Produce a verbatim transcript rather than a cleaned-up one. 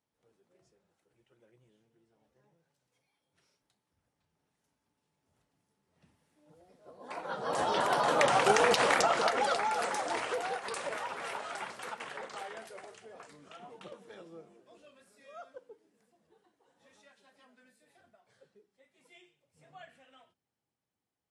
L'étoile d'araignée, j'ai jamais vu les inventer. Bonjour monsieur. Je cherche la ferme de monsieur Fernand. Ici, c'est moi le Fernand.